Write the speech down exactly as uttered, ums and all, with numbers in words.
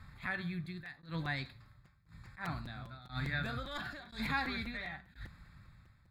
how do you do that little, like, I don't know. Oh, uh, yeah. The little, how do you do that?